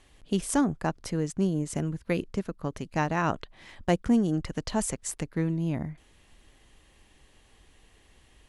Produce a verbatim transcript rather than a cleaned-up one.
He sunk up to his knees and with great difficulty got out by clinging to the tussocks that grew near.